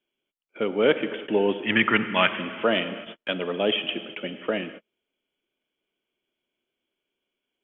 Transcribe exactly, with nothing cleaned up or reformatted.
Her work explores immigrant life in France and the relationship between friends.